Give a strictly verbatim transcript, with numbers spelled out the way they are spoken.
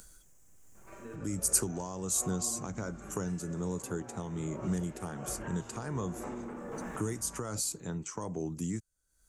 leads to lawlessness. I've had friends in the military tell me many times, in a time of great stress and trouble, do you